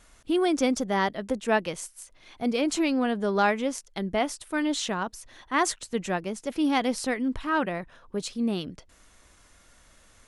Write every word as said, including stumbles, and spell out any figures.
He went into that of the druggist's, and entering one of the largest and best furnished shops, asked the druggist if he had a certain powder, which he named.